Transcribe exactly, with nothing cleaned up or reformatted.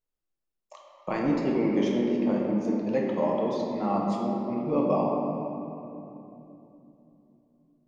Bei niedrigen Geschwindigkeiten sind Elektroautos nahezu unhörbar.